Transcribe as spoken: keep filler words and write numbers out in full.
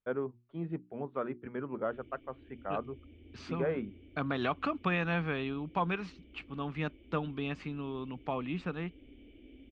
quinze pontos ali, primeiro lugar, já tá classificado. Isso Diga aí. é a melhor campanha, né, velho? O Palmeiras, tipo, não vinha tão bem assim no, no Paulista, né?